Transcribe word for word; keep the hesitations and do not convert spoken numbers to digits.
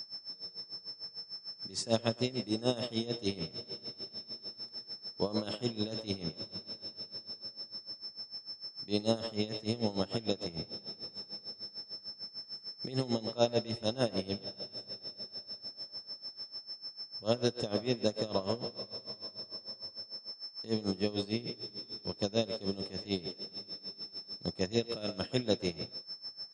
بساحة بناحيتهم ومحلتهم بناحيتهم ومحلتهم. منهم من قال بفنائهم، وهذا التعبير ذكره ابن الجوزي وكذلك ابن كثير. ابن كثير قال محلتهم